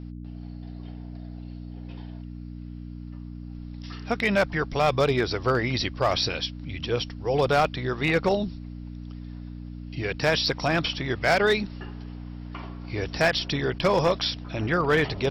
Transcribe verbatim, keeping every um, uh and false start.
Hooking up your Plow Buddy is a very easy process. You just roll it out to your vehicle, you attach the clamps to your battery, you attach to your tow hooks, and you're ready to get